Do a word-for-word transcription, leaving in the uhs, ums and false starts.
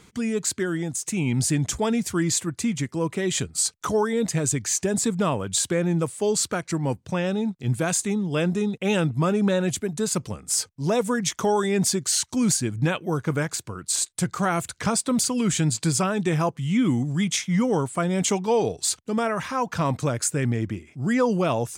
experienced teams in twenty-three strategic locations. Corient has extensive knowledge spanning the full spectrum of planning, investing, lending, and money management disciplines. Leverage Corient's exclusive network of experts to craft custom solutions designed to help you reach your financial goals, no matter how complex they may be. Real wealth